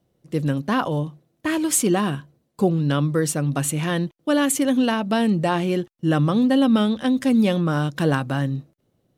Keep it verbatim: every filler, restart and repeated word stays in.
ng tao, talo sila. Kung numbers ang basehan, wala silang laban dahil lamang na lamang ang kanyang mga kalaban.